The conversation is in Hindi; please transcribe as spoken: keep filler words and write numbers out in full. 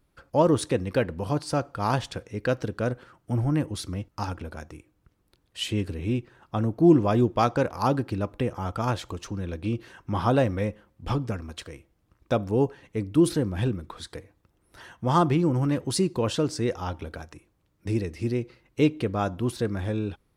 और उसके निकट बहुत सा काष्ठ एकत्र कर उन्होंने उसमें आग लगा दी। शीघ्र ही अनुकूल वायु पाकर आग की लपटें आकाश को छूने लगी। महालय में भगदड़ मच गई। तब वो एक दूसरे महल में घुस गए। वहां भी उन्होंने उसी कौशल से आग लगा दी। धीरे धीरे एक के बाद दूसरे महल